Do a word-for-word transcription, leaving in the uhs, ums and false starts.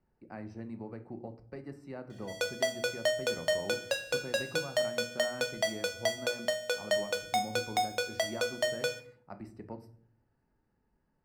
Aj ženy vo veku od päťdesiat do sedemdesiatpäť rokov. Toto je veková hranica, keď je vhodné, alebo ako sme mohli povedať, žiaduce, aby ste pod...